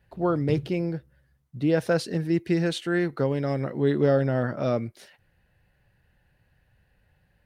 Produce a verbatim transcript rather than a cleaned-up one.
we're making D F S M V P history going on. We, we are in our um,